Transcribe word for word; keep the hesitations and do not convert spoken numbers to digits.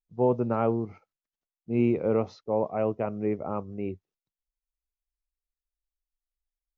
fod yn awr ni yr ysgol ail ganrif am ni.